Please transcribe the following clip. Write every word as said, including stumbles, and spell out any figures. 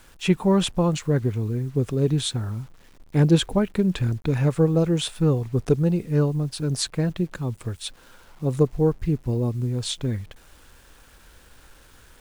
She corresponds regularly with Lady Sarah, and is quite content to have her letters filled with the many ailments and scanty comforts of the poor people on the estate.